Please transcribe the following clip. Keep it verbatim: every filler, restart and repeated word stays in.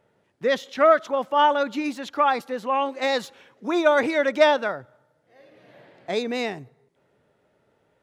This church will follow Jesus Christ as long as we are here together. Amen. Amen.